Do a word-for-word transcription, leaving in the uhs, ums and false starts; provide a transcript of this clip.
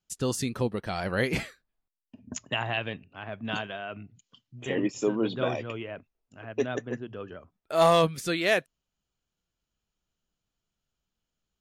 still seen Cobra Kai, right? I haven't. I have not um, been Terry Silver's to the dojo back. yet. I have not been to the dojo. Um. So yeah.